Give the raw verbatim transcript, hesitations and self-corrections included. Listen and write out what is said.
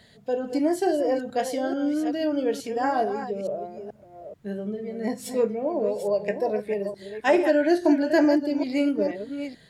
pero tienes educación de universidad. Y yo, ¿de dónde viene eso, no? ¿O, o a qué te refieres? Ay, pero eres completamente bilingüe.